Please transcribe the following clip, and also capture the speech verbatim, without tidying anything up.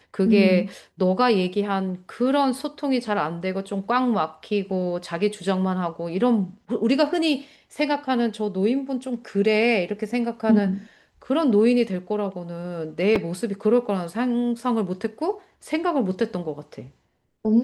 그게 음, 너가 얘기한 그런 소통이 잘 안 되고 좀 꽉 막히고 자기 주장만 하고 이런 우리가 흔히 생각하는 저 노인분 좀 그래 이렇게 생각하는 음, 그런 노인이 될 거라고는 내 모습이 그럴 거라는 상상을 못했고 생각을 못했던 것 같아.